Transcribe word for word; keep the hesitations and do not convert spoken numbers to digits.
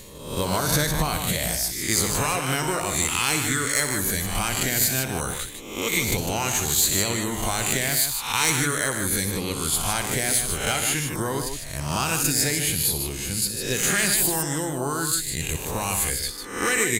The Martech Podcast is a proud member of the I Hear Everything Podcast Network. Looking to launch or scale your podcast? I Hear Everything delivers podcast production, growth, and monetization solutions that transform your words into profit. Ready to